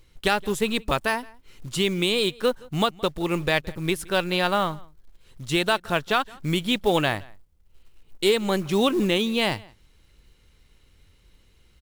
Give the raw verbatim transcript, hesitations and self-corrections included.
क्या तुसें गी पता ऐ जे में इक म्हत्तवपूर्ण बैठक मिस करने आह्‌ला आं, जेह्दा खर्चा मिगी पौना ऐ? एह् मंजूर नेईं ऐ।